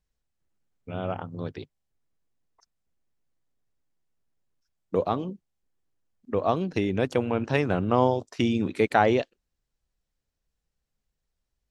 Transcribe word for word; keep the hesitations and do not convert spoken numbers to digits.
Ra, ra ăn ngồi tí. Đồ Ấn, đồ Ấn thì nói chung em thấy là nó thiên vị cay cay á.